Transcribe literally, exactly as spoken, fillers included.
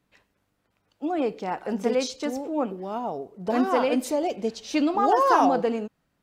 Nu e chiar. Înțelegi deci ce tu, spun? Wow, da, înțelegi? Înțeleg. Deci, și nu m-a wow. lăsat Mădălin.